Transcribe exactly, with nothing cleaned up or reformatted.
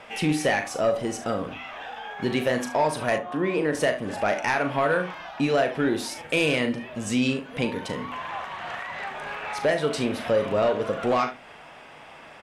two sacks of his own. The defense also had three interceptions by Adam Harder, Eli Bruce, and Z. Pinkerton. Special teams played well with a block